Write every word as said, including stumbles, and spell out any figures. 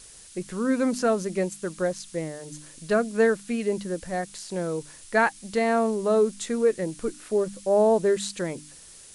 They threw themselves against their breastbands, dug their feet into the packed snow, got down low to it, and put forth all their strength.